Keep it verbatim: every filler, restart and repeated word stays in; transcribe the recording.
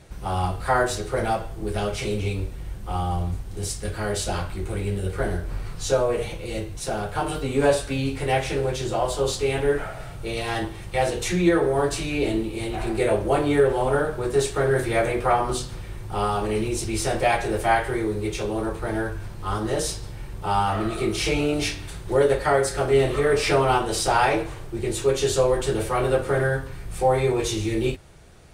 uh, cards to print up without changing um, this, the card stock you're putting into the printer. So it, it uh, comes with a U S B connection, which is also standard, and it has a two-year warranty, and, and you can get a one-year loaner with this printer if you have any problems, um, and it needs to be sent back to the factory. We can get you a loaner printer on this, um, and you can change where the cards come in. Here it's shown on the side. We can switch this over to the front of the printer for you, which is unique.